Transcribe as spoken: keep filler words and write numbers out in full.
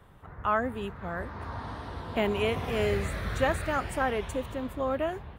R V park, and it is just outside of Tifton, Florida.